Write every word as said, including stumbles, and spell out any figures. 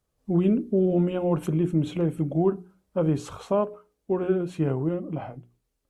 Win iwumi ur telli tmeslayt deg wul ad yessexṣer, ur as-yehwi lḥal.